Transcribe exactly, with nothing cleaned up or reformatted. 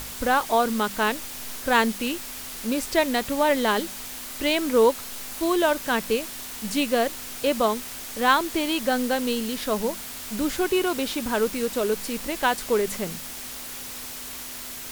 प्रा और मकान, क्रांति, मिस्टर नटवरलाल, प्रेम रोग, फूल और कांटे, जिगर এবং রাম তেরি গঙ্গা মেইলি সহ দুশোটিরও বেশি ভারতীয় চলচ্চিত্রে কাজ করেছেন।